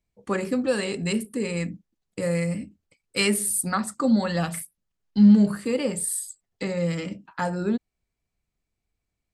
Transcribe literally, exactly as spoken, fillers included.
por ejemplo, de, de este, eh, es más como las mujeres eh, adultas